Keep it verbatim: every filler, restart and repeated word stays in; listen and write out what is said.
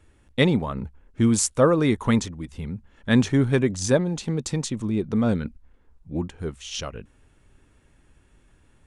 Anyone who was thoroughly acquainted with him, and who had examined him attentively at the moment, would have shuddered.